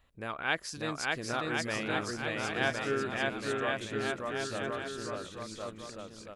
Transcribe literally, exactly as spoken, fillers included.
Now accidents, now, accidents cannot remain after after after after